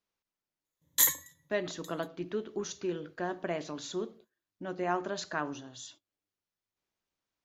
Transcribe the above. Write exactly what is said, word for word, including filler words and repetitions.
Penso que l'actitud hostil que ha pres el Sud no té altres causes.